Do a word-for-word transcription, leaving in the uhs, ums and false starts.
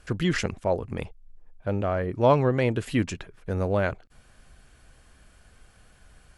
retribution followed me, and I long remained a fugitive in the land.